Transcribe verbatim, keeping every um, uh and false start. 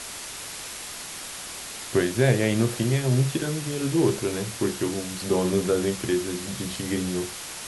Pois é, e aí no fim é um tirando dinheiro do outro, né? Porque os donos das empresas de tigrinho